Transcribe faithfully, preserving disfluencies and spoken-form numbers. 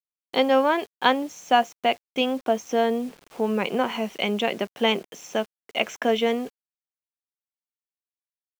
and The one unsuspecting person who might not have enjoyed the planned excursion